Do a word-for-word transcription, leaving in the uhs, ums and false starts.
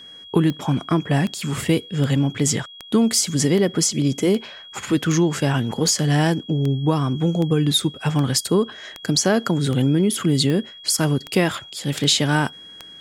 au lieu de prendre un plat qui vous fait vraiment plaisir. Donc si vous avez la possibilité, vous pouvez toujours faire une grosse salade ou boire un bon gros bol de soupe avant le resto. Comme ça, quand vous aurez le menu sous les yeux, ce sera votre cœur qui réfléchira